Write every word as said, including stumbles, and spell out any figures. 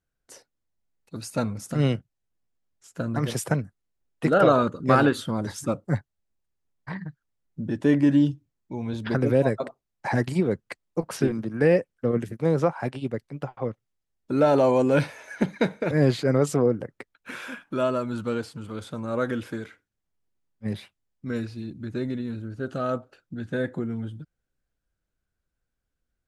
طب استنى استنى امم استنى انا مش كده. هستنى. تيك لا توك لا يلا. معلش معلش استنى. بتجري ومش خلي بالك، بتلعب. هجيبك اقسم بالله، لو اللي في دماغي صح هجيبك، انت حر. لا لا والله. ماشي، انا بس بقول لك. لا لا مش بغش مش بغش، انا راجل فير. ماشي. ماشي، بتجري مش بتتعب، بتاكل ومش